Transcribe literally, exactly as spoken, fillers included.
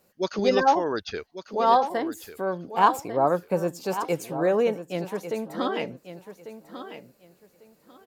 What can we you look know? forward to? What can well, we look forward to? For well, asking, Robert, because it's just, it's really an interesting time. Interesting time. Interesting time.